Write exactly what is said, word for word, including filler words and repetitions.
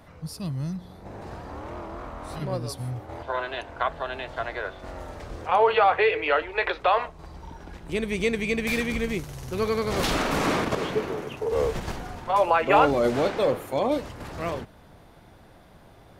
What's up, man? Sorry about this, man. Running in. Cops running in, trying to get us. How are y'all hitting me? Are you niggas dumb? Get in the V, get in the V, get in the V, get in the V, get in the V. Go, go, go, go, go. Bro, like y'all. Bro, like what the fuck? Bro.